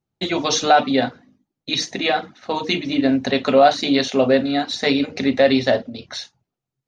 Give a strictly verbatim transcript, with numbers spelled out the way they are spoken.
Iugoslàvia, Ístria fou dividida entre Croàcia i Eslovènia seguint criteris ètnics.